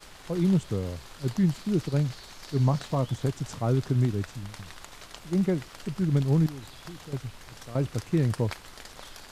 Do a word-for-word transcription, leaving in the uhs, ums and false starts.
og endnu større, at byens yderste ring blev maksfarten sat til tredive kilometer i timen. I gengæld så bygger man underjordisk parkeringsplads og gratis parkering for